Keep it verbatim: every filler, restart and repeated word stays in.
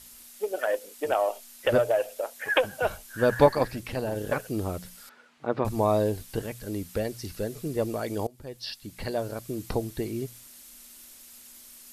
Minderheiten, genau. Kellergeister. Wer, wer Bock auf die Kellerratten hat, einfach mal direkt an die Band sich wenden. Die haben eine eigene Homepage, die kellerratten punkt de.